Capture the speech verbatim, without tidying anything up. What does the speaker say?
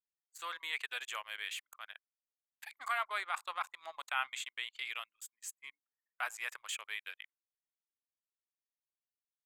ظلمیه که داره جامعه بهش میکنه. فکر میکنم گاهی وقتا وقتی ما متهم میشیم به اینکه ایران دوست نیستیم، وضعیت مشابهی داریم.